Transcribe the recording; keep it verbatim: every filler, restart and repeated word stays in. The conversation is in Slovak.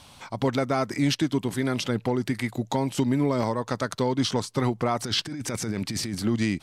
A podľa dát Inštitútu finančnej politiky ku koncu minulého roka takto odišlo z trhu práce štyridsaťsedem tisíc ľudí.